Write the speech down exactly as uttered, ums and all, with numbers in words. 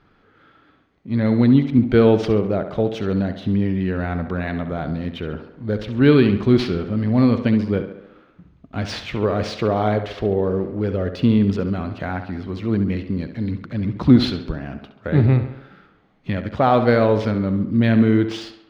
You know, when you can build sort of that culture and that community around a brand of that nature, that's really inclusive. I mean, one of the things that I, stri- I strived for with our teams at Mountain Khakis was really making it an, an inclusive brand, right? Mm-hmm. You know, the Cloudveils and the Mammoths